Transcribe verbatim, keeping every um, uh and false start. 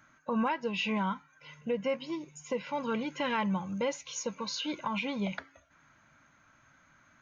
Au mois de juin, le débit s'effondre littéralement, baisse qui se poursuit en juillet.